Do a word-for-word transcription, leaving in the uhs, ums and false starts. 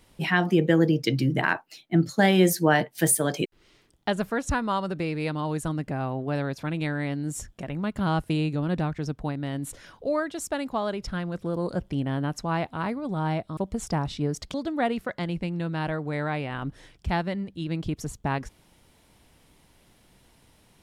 We have the ability to do that. And play is what facilitates. As a first-time mom with a baby, I'm always on the go, whether it's running errands, getting my coffee, going to doctor's appointments, or just spending quality time with little Athena. And that's why I rely on pistachios to keep them ready for anything, no matter where I am. Kevin even keeps us bags.